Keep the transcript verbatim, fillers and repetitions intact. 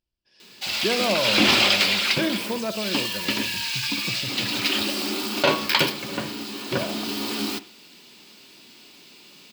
Genau. fünfhundert Euro gewonnen. Ja.